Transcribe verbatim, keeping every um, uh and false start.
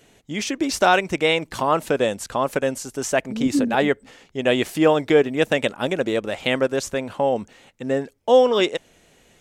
you should be starting to gain confidence. Confidence is the second key. So now you're, you know, you're feeling good and you're thinking, I'm going to be able to hammer this thing home. And then only